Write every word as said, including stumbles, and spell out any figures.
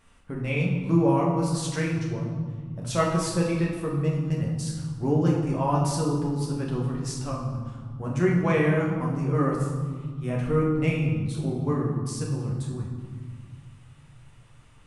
Her name, Luar, was a strange one, and Sarka studied it for many minutes, rolling the odd syllables of it over his tongue, wondering where, on the earth, he had heard names or words similar to it.